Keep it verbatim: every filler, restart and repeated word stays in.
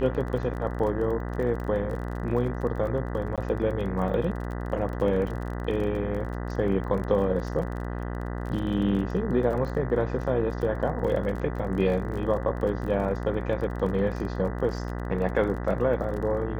Creo que pues el apoyo que fue muy importante fue más el de mi madre para poder eh, seguir con todo esto. Y sí, digamos que gracias a ella estoy acá. Obviamente también mi papá pues ya después de que aceptó mi decisión pues tenía que aceptarla, era algo